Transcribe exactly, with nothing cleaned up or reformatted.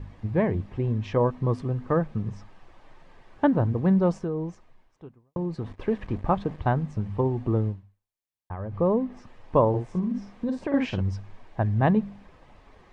very clean short muslin curtains. And on the window-sills stood rows of thrifty potted plants in full bloom, marigolds, balsams, nasturtiums, and many